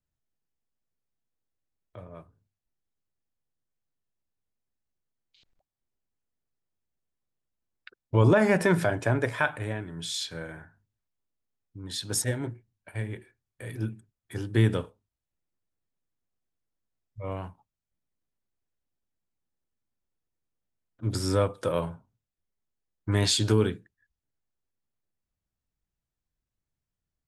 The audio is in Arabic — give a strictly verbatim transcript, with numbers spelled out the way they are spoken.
اه. والله هي تنفع، انت عندك حق يعني، مش مش بس هي ممكن هي ال- البيضة. اه، بالظبط اه. ماشي دوري.